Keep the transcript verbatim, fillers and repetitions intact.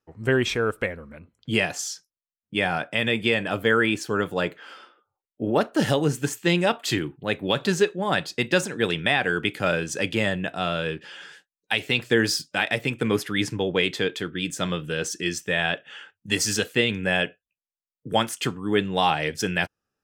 Very Sheriff Bannerman. Yes. Yeah. And again, a very sort of like, what the hell is this thing up to? Like, what does it want? It doesn't really matter because, again, uh, I think there's, I think the most reasonable way to, to read some of this is that this is a thing that wants to ruin lives, and that's